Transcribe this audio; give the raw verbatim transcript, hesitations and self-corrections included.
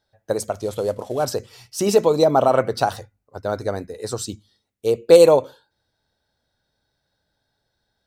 tres partidos todavía por jugarse. Sí se podría amarrar repechaje, matemáticamente, eso sí. Eh, pero